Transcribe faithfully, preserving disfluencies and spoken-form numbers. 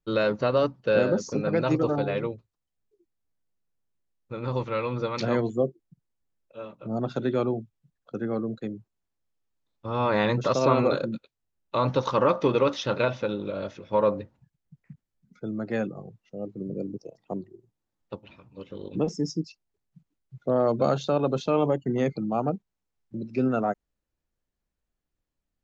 البتاع دوت آه، آه، بس كنا الحاجات دي بناخده في بقى. العلوم. كنا بناخده في العلوم زمان ايوه قوي. بالظبط. اه. انا خريج علوم، خريج علوم كيمياء. آه، يعني انت بشتغل انا بقى اصلا. في اه انت اتخرجت ودلوقتي شغال في ال- في الحوارات دي. في المجال، اه شغال في المجال بتاعي الحمد لله. طب الحمد لله. بس يا سيدي، فبقى اشتغل بشتغل بقى كيميائي في المعمل. بتجيلنا